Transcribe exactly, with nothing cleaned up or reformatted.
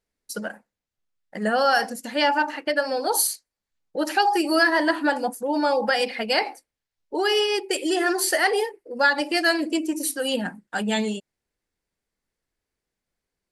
بص بقى، اللي هو تفتحيها فتحة كده من النص، وتحطي جواها اللحمة المفرومة وباقي الحاجات، وتقليها نص قلية، وبعد كده انك انتي تسلقيها يعني.